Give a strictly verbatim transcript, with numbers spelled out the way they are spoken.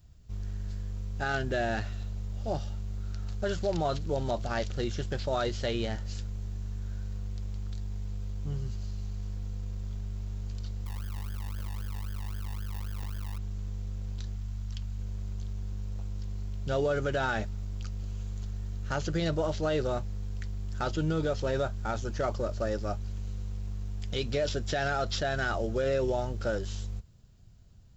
And uh, oh, I just one more one more bite, please, just before I say yes. Mm. No word of a die. Has the peanut butter flavour, has the nougat flavour, has the chocolate flavour. It gets a ten out of ten out of Willy Wonka's.